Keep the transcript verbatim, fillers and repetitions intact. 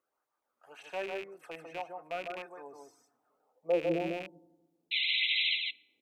Recheio de feijão vermelho é doce, mas não